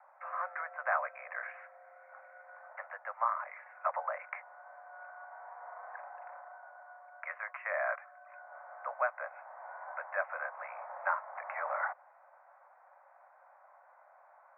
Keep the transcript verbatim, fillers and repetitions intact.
hundreds of alligators, and the demise of a lake. Gizzard Chad, the weapon, but definitely not the killer.